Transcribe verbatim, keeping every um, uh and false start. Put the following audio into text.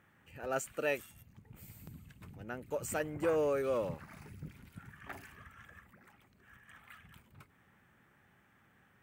Alas trek. Menangkok Sanjo iko.